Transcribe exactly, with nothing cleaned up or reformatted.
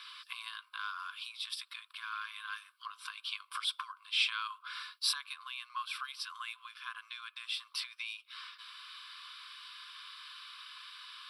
and uh, he's just a good guy, and I want to thank him for supporting the show. Secondly, and most recently, we've had a new addition to the